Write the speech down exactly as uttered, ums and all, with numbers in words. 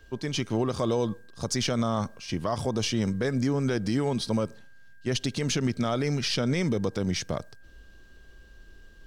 רוטין שיקבעו לך לעוד חצי שנה, שבעה חודשים, בין דיון לדיון, זאת אומרת, יש תיקים שמתנהלים שנים בבתי משפט.